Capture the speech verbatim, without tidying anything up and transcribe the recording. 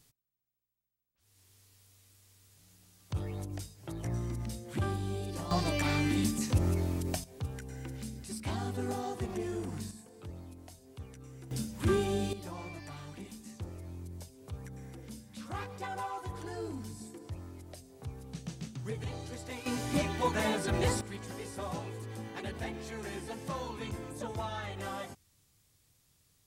All about it. Discover all the news. Read all about it. Track down all the clues. With interesting people, there's a mystery to be solved. An adventure is unfolding, so why not?